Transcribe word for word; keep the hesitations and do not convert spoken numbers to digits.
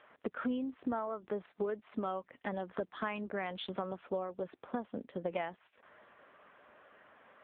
The clean smell of this wood smoke and of the pine branches on the floor was pleasant to the guests.